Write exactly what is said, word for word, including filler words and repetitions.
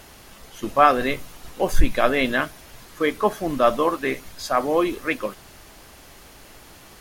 Su padre, Ozzy Cadena, fue cofundador de Savoy Records.